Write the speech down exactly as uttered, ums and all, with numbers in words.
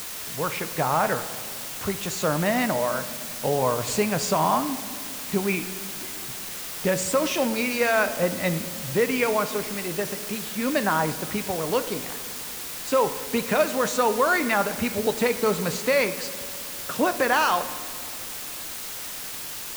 worship God or preach a sermon or or sing a song? Do we, does social media and, and video on social media, does it dehumanize the people we're looking at? So because we're so worried now that people will take those mistakes, clip it out,